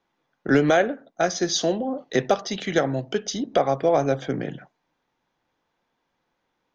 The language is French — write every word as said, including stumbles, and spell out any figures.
Le mâle, assez sombre, est particulièrement petit par rapport à la femelle.